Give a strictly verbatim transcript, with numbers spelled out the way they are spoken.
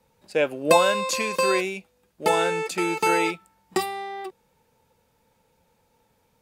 So I have one, two, three, one, two, three.